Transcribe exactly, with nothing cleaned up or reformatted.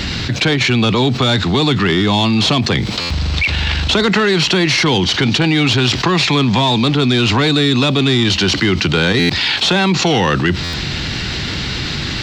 Expectation that OPEC will agree on something. Secretary of State Shultz continues his personal involvement in the Israeli-Lebanese dispute today. Sam Ford reports.